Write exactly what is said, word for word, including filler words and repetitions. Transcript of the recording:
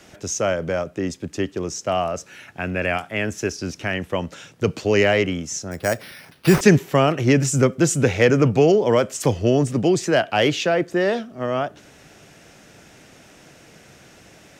to say about these particular stars, and that our ancestors came from the Pleiades, okay? This in front here, this is the this is the head of the bull, all right? This is the horns of the bull. See that A shape there, all right?